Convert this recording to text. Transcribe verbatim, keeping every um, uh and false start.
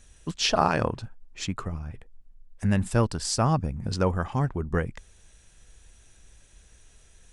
"Little child," she cried, and then fell to sobbing as though her heart would break.